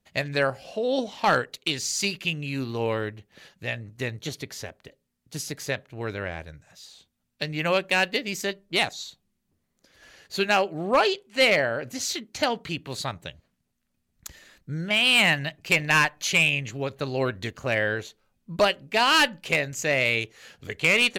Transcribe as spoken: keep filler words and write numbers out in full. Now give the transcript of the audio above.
and their whole heart is seeking you, Lord, then, then just accept it. Just accept where they're at in this. And you know what God did? He said, yes. So now right there, this should tell people something. Man cannot change what the Lord declares, but God can say, they can't eat